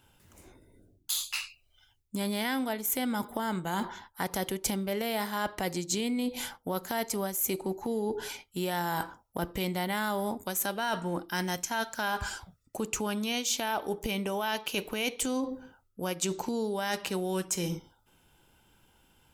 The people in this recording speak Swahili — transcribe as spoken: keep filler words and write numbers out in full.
Nyanya yangu alisema kwamba atatutembelea hapa jijini wakati wa sikukuu ya wapendanao kwa sababu anataka kutuonyesha upendo wake kwetu wajukuu wake wote.